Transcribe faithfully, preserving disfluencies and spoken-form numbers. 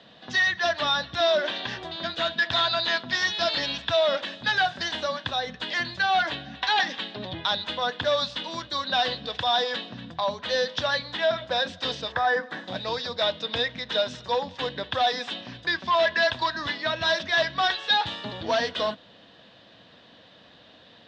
Children want her. Them just the corner them fees them in store. No love this outside, indoor. Hey. And for those who do nine to five, out there trying their best to survive. I know you got to make it, just go for the price. Before they could realize, gay man, sir, wake up.